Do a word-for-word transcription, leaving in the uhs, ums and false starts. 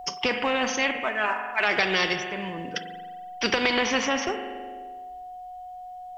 ¿Qué puedo hacer para, para ganar este mundo? ¿Tú también haces eso?